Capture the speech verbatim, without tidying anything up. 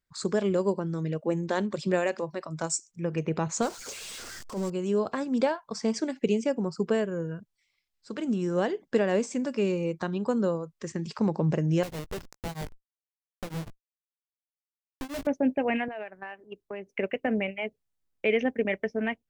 súper loco cuando me lo cuentan. Por ejemplo, ahora que vos me contás lo que te pasa, como que digo, ay, mira, o sea, es una experiencia como súper, súper individual, pero a la vez siento que también cuando te sentís como comprendida. Es bastante bueno, la verdad, y pues creo que también es, eres la primera persona